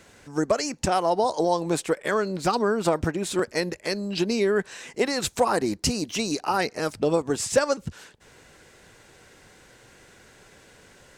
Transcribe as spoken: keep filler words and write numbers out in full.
Everybody, Todd Alba, along with Mister Aaron Zommers, our producer and engineer. It is Friday, T G I F, November seventh,